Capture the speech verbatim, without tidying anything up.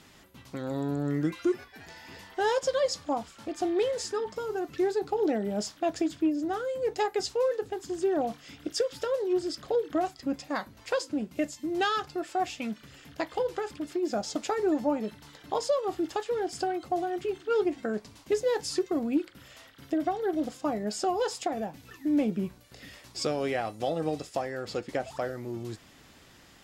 That's a nice buff. It's a mean snow cloud that appears in cold areas. Max H P is nine, attack is four, and defense is zero. It swoops down and uses cold breath to attack. Trust me, it's not refreshing. That cold breath can freeze us, so try to avoid it. Also, if we touch it when it's throwing cold energy, we'll get hurt. Isn't that super weak? They're vulnerable to fire, so let's try that. Maybe. So yeah, vulnerable to fire, so if you got fire moves...